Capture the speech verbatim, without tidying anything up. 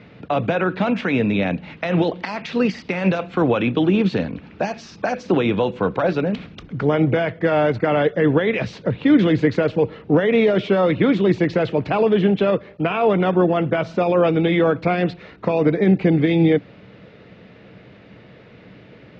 a better country in the end, and will actually stand up for what he believes in. That's that's the way you vote for a president. Glenn Beck uh, has got a, a, radio, a hugely successful radio show, hugely successful television show, now a number one bestseller on the New York Times called An Inconvenient